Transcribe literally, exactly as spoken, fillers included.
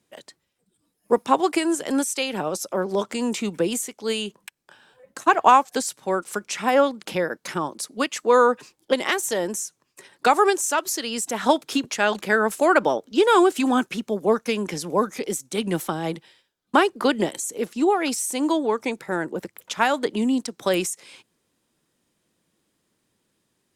it. Republicans in the State House are looking to basically cut off the support for child care accounts, which were, in essence, government subsidies to help keep child care affordable. You know, if you want people working because work is dignified. My goodness, if you are a single working parent with a child that you need to place